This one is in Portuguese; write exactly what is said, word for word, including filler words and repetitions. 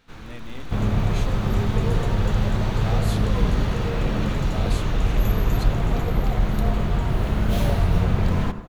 Nenê. Cássio. Cássio.